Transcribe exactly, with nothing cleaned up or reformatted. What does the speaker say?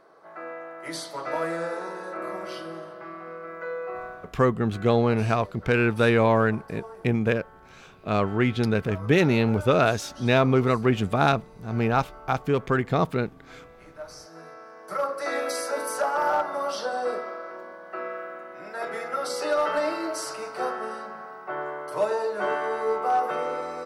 The program's going and how competitive they are in, in, in that uh, region that they've been in with us. Now moving on to Region five, I mean, I, I feel pretty confident.